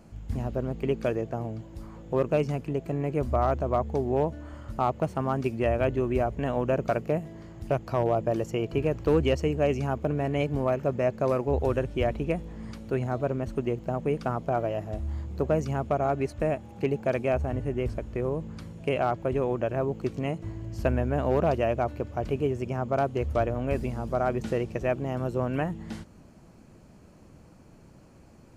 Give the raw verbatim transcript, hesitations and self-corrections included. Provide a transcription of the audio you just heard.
यहाँ पर मैं क्लिक कर देता हूँ। और गाइस यहाँ क्लिक करने के बाद अब आपको वो आपका सामान दिख जाएगा जो भी आपने ऑर्डर करके रखा हुआ है पहले से ही, ठीक है। तो जैसे ही गाइस यहाँ पर मैंने एक मोबाइल का बैक कवर को ऑर्डर किया, ठीक है, तो यहाँ पर मैं इसको देखता हूँ कि ये कहाँ पर आ गया है। तो गाइस यहाँ पर आप इस पर क्लिक करके आसानी से देख सकते हो कि आपका जो ऑर्डर है वो कितने समय में और आ जाएगा आपके पास, ठीक है। जैसे कि यहाँ पर आप देख पा रहे होंगे, तो यहाँ पर आप इस तरीके से अपने अमेज़ोन में